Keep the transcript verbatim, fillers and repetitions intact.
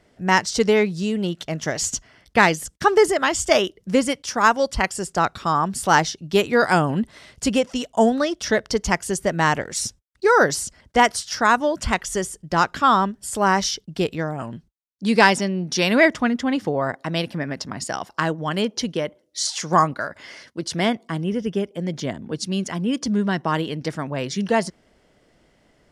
matched to their unique interests. Guys, come visit my state. Visit traveltexas.com slash get your own to get the only trip to Texas that matters. Yours. That's traveltexas.com slash get your own. You guys, in January of twenty twenty-four, I made a commitment to myself. I wanted to get stronger, which meant I needed to get in the gym, which means I needed to move my body in different ways. You guys